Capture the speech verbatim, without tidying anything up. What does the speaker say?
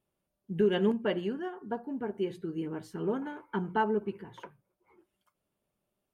Durant un període va compartir estudi a Barcelona amb Pablo Picasso.